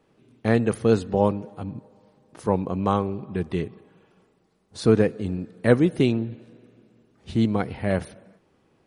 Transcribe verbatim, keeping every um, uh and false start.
and the firstborn from among the dead, so that in everything he might have